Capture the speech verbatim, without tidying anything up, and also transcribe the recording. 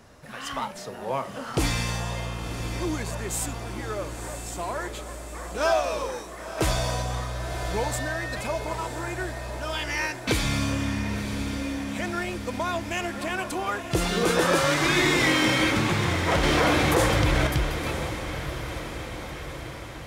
My spot's so warm. Who is this superhero? Sarge? No! Rosemary, the telephone operator? No, I man. Henry, the mild-mannered janitor?